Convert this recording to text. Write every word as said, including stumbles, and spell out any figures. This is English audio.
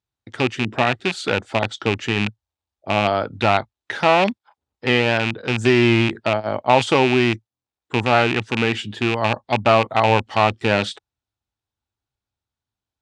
coaching practice at fox coaching dot com. And the uh, also we provide information to our about our podcast